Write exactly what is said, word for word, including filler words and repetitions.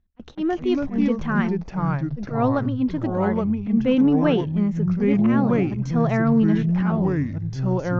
I came at the appointed time. time. The girl let me into the garden and bade me wait in a secluded alley until Arowhena should come.